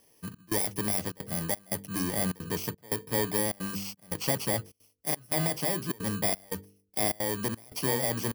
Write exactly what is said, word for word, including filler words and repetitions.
you have to know everything that have to be on the support programs, et cetera, and how much are driven by uh, the natural observation